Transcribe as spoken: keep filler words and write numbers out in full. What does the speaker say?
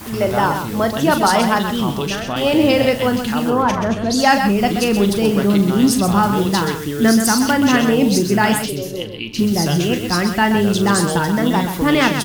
ಇಲ್ಲೆಲ್ಲ ಮಧ್ಯ ಬಾಯಿ ಹಾಕಿ ಏನ್ ಹೇಳ್ಬೇಕು ಅಂತೀನೋ ಅದನ್ನ ಸರಿಯಾಗಿ ಹೇಳಕ್ಕೆ ಮುಂದೆ ಇರೋ ನಿಮ್ ಸ್ವಭಾವದಿಂದ ನಮ್ ಸಂಬಂಧನೇ ಬಿಗಡಾಯಿಸ್ತೀವಿ. ಹಿಂಗಾಗಿ ಕಾಣ್ತಾನೆ ಇಲ್ಲ ಅಂತ ನಂಗೆ ಅರ್ಥನೇ ಆಗ್ತದೆ.